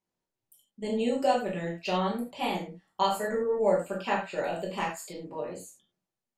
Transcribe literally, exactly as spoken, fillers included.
The new governor, John Penn, offered a reward for capture of the Paxton Boys.